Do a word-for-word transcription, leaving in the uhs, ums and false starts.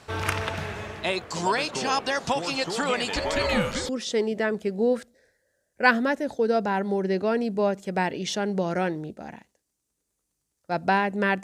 A great job there poking it through and he continues. شنیدم که گفت رحمت خدا بر مردگانی باد که بر ایشان باران میبارد. و بعد مرد